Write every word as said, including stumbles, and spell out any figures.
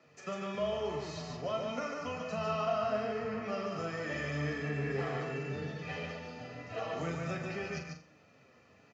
It's the most wonderful time of the year with the kids.